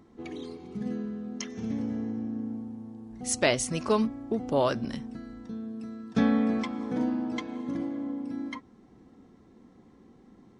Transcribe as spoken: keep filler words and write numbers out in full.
S pesnikom u podne.